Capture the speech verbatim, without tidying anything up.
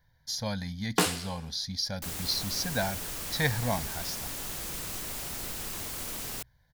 سال هزار و سیصد و بیست و سه در تهران هستم.